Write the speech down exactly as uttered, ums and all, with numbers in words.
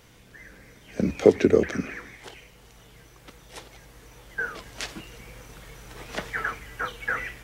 and poked it open.